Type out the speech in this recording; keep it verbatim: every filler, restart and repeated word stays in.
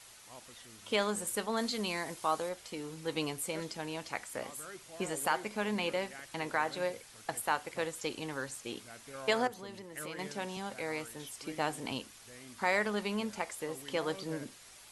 Cale is a civil engineer and father of two living in San Antonio, Texas. He's a South Dakota native and a graduate of South Dakota State University. Cale has lived in the San Antonio area since two thousand eight. Prior to living in Texas, Cale lived in